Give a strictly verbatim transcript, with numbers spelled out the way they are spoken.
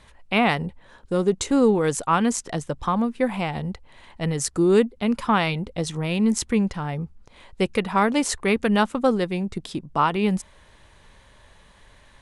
And, though the two were as honest as the palm of your hand, and as good and kind as rain in springtime, they could hardly scrape enough of a living to keep body and